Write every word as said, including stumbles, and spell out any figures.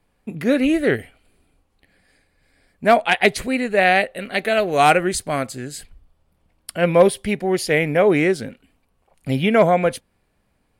good either. Now, I, I tweeted that, and I got a lot of responses, and most people were saying, no, he isn't. And you know how much